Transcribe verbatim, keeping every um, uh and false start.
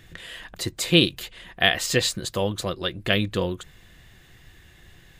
to take uh, assistance dogs like, like guide dogs